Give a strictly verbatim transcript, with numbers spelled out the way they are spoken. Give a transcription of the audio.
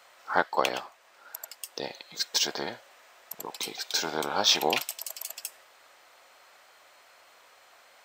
할 거예요. 네, 익스트루드 이렇게 익스트루드를 하시고